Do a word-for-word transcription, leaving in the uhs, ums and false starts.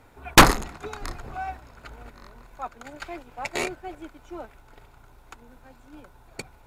Папа, не выходи, папа, не выходи, ты чё? Не выходи.